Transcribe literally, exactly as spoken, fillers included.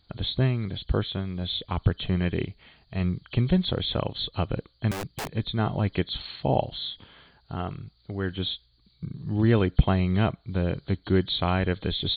this thing, this person, this opportunity, and convince ourselves of it. And it's not like it's false. Um, we're just really playing up the, the good side of this